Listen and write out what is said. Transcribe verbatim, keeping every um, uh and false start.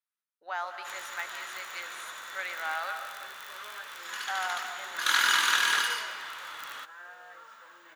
Well, because my music is pretty loud. Um, in the